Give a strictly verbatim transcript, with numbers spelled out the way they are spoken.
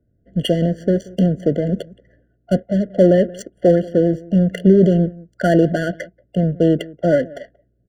Genesis incident. Apocalypse forces including Kalibak invade Earth.